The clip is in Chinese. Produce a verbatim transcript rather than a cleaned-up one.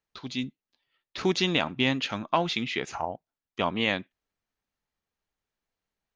突茎，突茎两边呈凹形血槽，表面